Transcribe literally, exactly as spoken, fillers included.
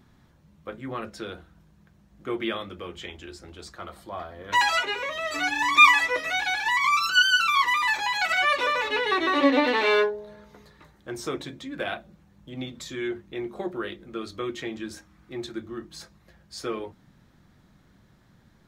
but you want it to go beyond the bow changes and just kind of fly. And so to do that, you need to incorporate those bow changes into the groups. So